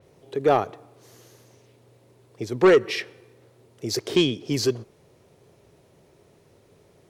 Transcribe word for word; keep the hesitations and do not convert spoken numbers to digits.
to God. He's a bridge. He's a key. He's a